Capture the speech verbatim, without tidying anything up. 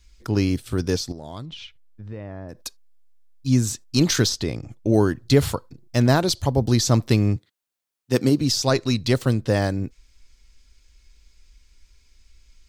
for this launch that is interesting or different. And that is probably something that may be slightly different than